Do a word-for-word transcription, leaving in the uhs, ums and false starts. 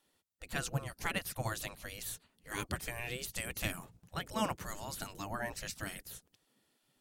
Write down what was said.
Because when your credit scores increase, your opportunities do too, like loan approvals and lower interest rates.